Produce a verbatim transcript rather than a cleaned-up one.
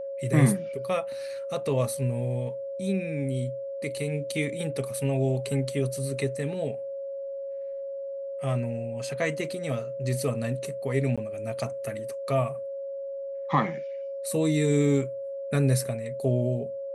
美大生とか、あとはその、院に行って研究、院とかその後研究を続けても、あの、社会的には実は何結構得るものがなかったりとか、はい。そういう、なんですかね、こう、